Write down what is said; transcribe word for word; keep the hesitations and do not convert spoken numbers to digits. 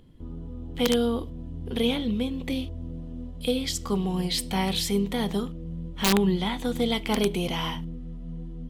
pero realmente es como estar sentado a un lado de la carretera.